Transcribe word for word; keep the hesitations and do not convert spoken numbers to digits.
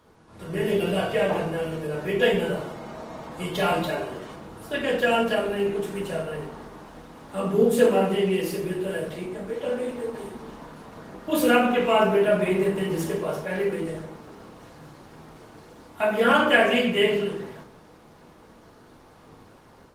तो मैंने कहा क्या करना है, मेरा बेटा ही ना ये चाल चल रहे, उसने क्या चाल चल रहे हैं, कुछ भी चल रहे हैं, हम भूख से मर जाएंगे, इससे बेहतर है ठीक है बेटा भेज देते हैं। उस रब के पास बेटा भेज देते हैं जिसके पास पहले भेजा। अब यहाँ तहरीक देख लो,